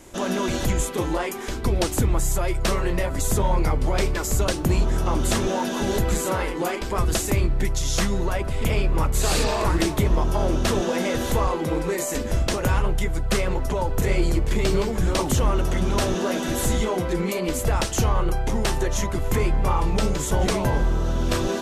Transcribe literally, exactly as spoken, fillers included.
I know you used to like going to my site, learning every song I write. Now suddenly I'm too uncool, cause I ain't liked by the same bitches you like. Ain't my type. Sorry to get my own, go ahead, follow and listen, but I don't give a damn about their opinion. I'm trying to be known like you see Old Dominion. Stop trying to prove that you can fake my moves, homie.